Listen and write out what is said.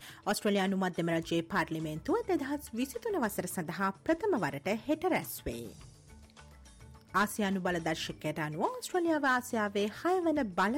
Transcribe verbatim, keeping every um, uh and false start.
ඔස්ට්‍රේලියානු මධ්‍යම රජයේ පාර්ලිමේන්තුව දෙදහස් විසිතුන වසර සඳහා ප්‍රථම වරට හෙට රැස් වේ. ආසියානු බලදර්ශකයට අනුව ඔස්ට්‍රේලියාව ආසියාවේ හයවන බල